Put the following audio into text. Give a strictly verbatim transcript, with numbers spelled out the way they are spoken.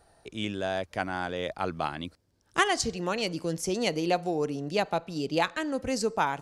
il canale Albani. Alla cerimonia di consegna dei lavori in via Papiria hanno preso parte